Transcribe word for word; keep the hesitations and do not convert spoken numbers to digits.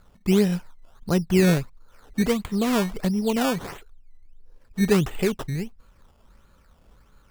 Dear, my dear, you don't love anyone else. You don't hate me.